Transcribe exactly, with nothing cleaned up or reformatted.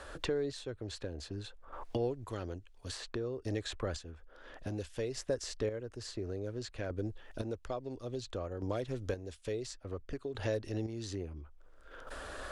Terry's circumstances, old Grammont was still inexpressive, and the face that stared at the ceiling of his cabin and the problem of his daughter might have been the face of a pickled head in a museum.